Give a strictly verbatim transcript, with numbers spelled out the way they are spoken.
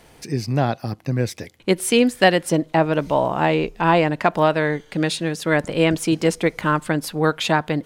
is not optimistic. It seems that it's inevitable. I, I and a couple other commissioners were at the A M C District Conference workshop in